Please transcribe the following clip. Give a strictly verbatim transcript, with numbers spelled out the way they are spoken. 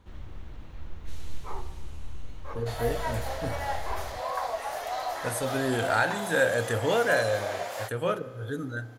Perfeito. É sobre aliens? É, é terror? É, é terror? Imagino, né?